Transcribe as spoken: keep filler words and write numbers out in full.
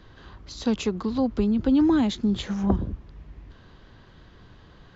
сочи глупый не понимаешь ничего